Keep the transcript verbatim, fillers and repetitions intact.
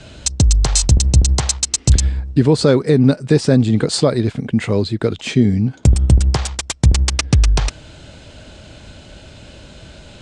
You've also, in this engine, you've got slightly different controls. You've got a tune.